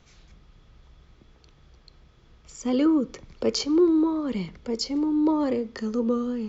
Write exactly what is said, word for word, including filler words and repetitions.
салют почему море почему море голубое